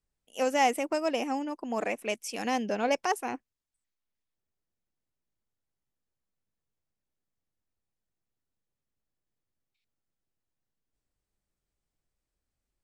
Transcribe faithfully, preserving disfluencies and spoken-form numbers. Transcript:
Y, o sea, ese juego le deja a uno como reflexionando, ¿no le pasa?